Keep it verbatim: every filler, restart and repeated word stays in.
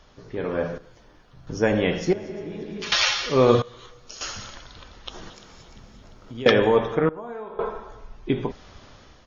первое занятие. Я его открываю и